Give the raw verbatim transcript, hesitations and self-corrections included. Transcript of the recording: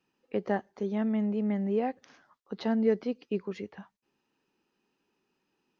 eta Tellamendi mendiak Otxandiotik ikusita.